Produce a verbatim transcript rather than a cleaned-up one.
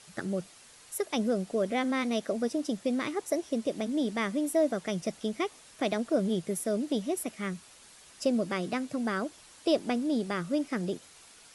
Tập một. Sức ảnh hưởng của drama này cộng với chương trình khuyến mãi hấp dẫn khiến tiệm bánh mì bà Huynh rơi vào cảnh chật kín khách, phải đóng cửa nghỉ từ sớm vì hết sạch hàng. Trên một bài đăng thông báo, tiệm bánh mì bà Huynh khẳng định